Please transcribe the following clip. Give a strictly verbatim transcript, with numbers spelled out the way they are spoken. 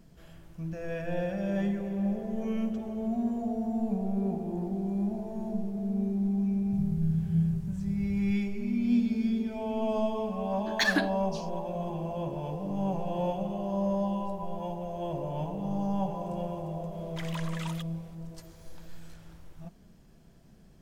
Deum tuum, Sion,